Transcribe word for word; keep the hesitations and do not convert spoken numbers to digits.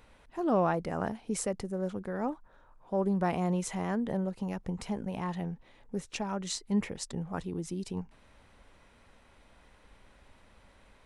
"Hello, Idella," he said to the little girl, holding by Annie's hand and looking up intently at him with childish interest in what he was eating.